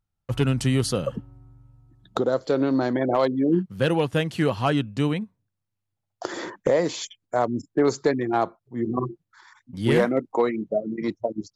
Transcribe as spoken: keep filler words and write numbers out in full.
Good afternoon to you, sir. Good afternoon, my man. How are you? Very well, thank you. How are you doing? Yes, I'm still standing up, you know. Yeah. We are not going down anytime